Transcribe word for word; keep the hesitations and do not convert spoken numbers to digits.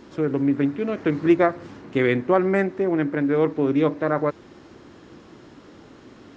del dos mil veintiuno. Esto implica que eventualmente un emprendedor podría optar a